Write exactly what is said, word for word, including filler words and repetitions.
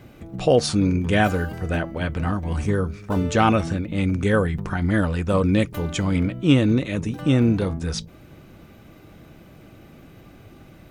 Polson gathered for that webinar. We'll hear from Jonathan and Gary primarily, though Nick will join in at the end of this